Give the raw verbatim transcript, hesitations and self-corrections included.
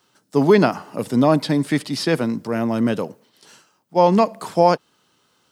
the winner of the nineteen fifty-seven Brownlow Medal. While not quite